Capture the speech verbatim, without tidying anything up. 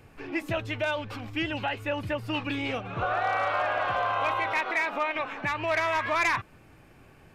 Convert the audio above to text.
E se eu tiver um filho, vai ser o seu sobrinho. Você tá travando, na moral agora.